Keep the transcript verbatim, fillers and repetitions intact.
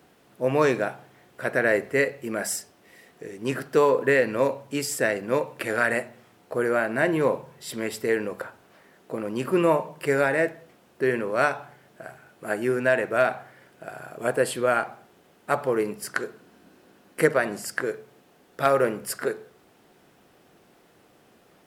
思いが語られています。肉と霊の一切の汚れ、これは何を示しているのか。この肉の汚れというのは、まあ、言うなれば、私はアポロにつく、ケパにつく、パウロにつく、